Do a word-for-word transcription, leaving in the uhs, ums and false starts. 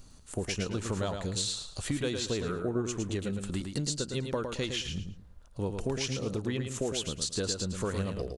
Fortunately for Malchus, a few days later orders were given for the instant embarkation of a portion of the reinforcements destined for Hannibal.